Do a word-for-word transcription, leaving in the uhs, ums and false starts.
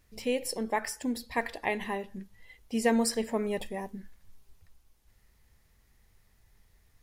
Stabilitäts- und Wachstumspakt einhalten. Dieser muss reformiert werden.